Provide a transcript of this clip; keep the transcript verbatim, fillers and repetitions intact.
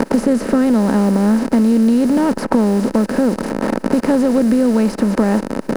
This is final, Alma, and you need not scold or coax, because it would be a waste of breath.